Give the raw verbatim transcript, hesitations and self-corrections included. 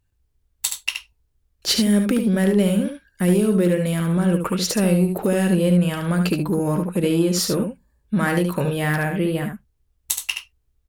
Ceng abic maleng aye obedo nino ma lukristayo gikwero iye nino ma kiguro kwede Yecu malo i kom yat ariya.